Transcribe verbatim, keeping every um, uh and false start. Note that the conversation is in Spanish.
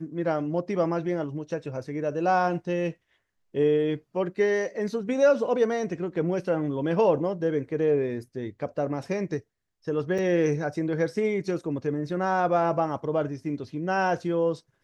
mira, motiva más bien a los muchachos a seguir adelante, eh, porque en sus videos obviamente creo que muestran lo mejor, ¿no? Deben querer este, captar más gente. Se los ve haciendo ejercicios, como te mencionaba, van a probar distintos gimnasios,